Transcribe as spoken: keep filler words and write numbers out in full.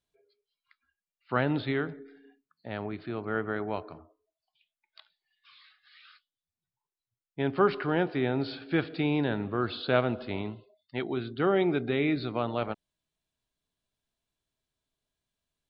friends here, and we feel very, very welcome. In First Corinthians fifteen and verse seventeen, it was during the days of unleavened